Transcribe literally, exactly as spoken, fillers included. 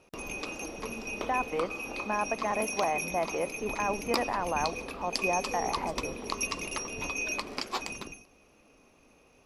Dafydd, mab y Garedd Wen Nefyr yw awdur yr alaw Codiad y Ehedydd.